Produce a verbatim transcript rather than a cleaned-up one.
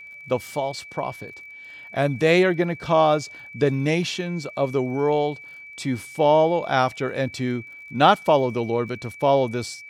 the false prophet. And they are going to cause the nations of the world to follow after and to not follow the Lord, but to follow this